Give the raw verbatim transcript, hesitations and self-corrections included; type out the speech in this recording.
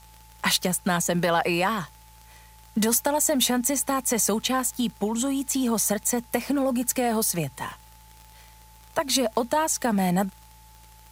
A šťastná jsem byla i já. Dostala jsem šanci stát se součástí pulzujícího srdce technologického světa. Takže otázka mé nad...